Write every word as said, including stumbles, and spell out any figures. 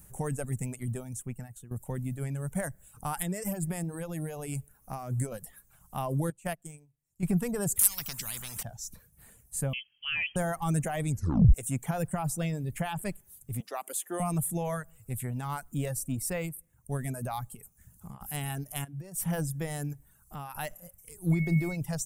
records everything that you're doing, so we can actually record you doing the repair. Uh, and it has been really, really uh, good. Uh, we're checking, you can think of this kind of like a driving test. So there on the driving test, if you cut across lane into traffic, if you drop a screw on the floor, if you're not E S D safe, we're going to dock you. Uh, and, and this has been, uh, I, we've been doing tests